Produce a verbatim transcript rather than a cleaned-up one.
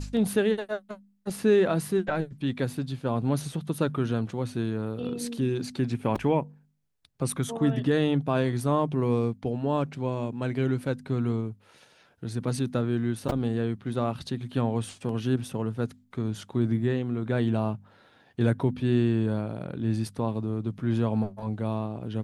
C'est une série assez, assez atypique, assez différente. Moi, c'est surtout ça que j'aime, tu vois, c'est euh, ce qui Et est, ce qui est différent, tu vois. Parce que Squid ouais, Game, par exemple, euh, pour moi, tu vois, malgré le fait que le... Je sais pas si tu avais lu ça, mais il y a eu plusieurs articles qui ont ressurgi sur le fait que Squid Game, le gars, il a, il a copié euh, les histoires de, de plusieurs mangas